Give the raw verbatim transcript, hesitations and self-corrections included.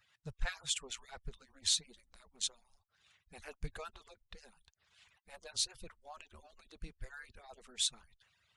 The past was rapidly receding, that was all. It had begun to look dead, and as if it wanted only to be buried out of her sight.